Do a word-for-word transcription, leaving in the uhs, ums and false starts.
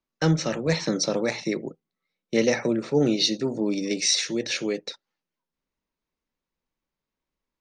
Am terwiḥt n terwiḥt-iw, yal aḥulfu yejdubuy deg-s cwiṭ cwiṭ.